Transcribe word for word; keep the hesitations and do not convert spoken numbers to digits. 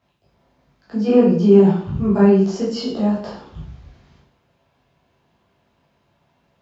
где где боится телят